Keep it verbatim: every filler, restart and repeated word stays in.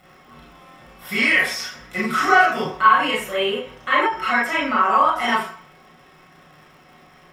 Fierce! Incredible! Obviously, I'm a part-time model and a